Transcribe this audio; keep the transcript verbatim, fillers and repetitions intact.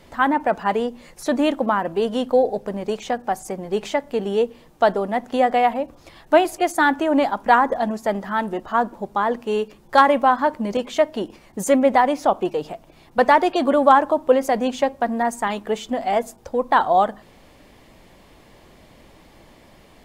थाना प्रभारी सुधीर कुमार बेगी को उप निरीक्षक पद से निरीक्षक के लिए पदोन्नत किया गया है। वहीं इसके साथ ही उन्हें अपराध अनुसंधान विभाग भोपाल के कार्यवाहक निरीक्षक की जिम्मेदारी सौंपी गई है। बता दें कि गुरुवार को पुलिस अधीक्षक पन्ना साई कृष्ण एस थोटा और